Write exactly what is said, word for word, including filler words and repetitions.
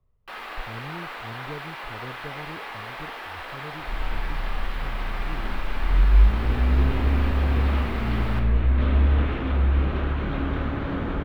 স্থানীয় পাঞ্জাবি খাবার দাবারে আমাদের আশাবাদী